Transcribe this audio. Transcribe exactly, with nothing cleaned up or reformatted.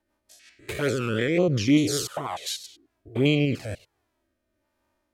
Because of Jesus Christ, we need Him.